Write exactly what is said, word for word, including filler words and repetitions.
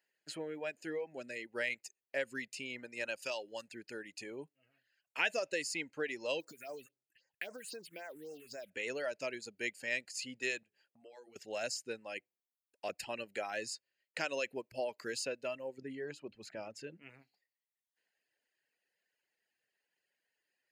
when we went through them, when they ranked every team in the N F L one through thirty-two. Mm-hmm. I thought they seemed pretty low because I was ever since Matt Rule was at Baylor, I thought he was a big fan because he did more with less than like a ton of guys, kind of like what Paul Chryst had done over the years with Wisconsin. Mm-hmm.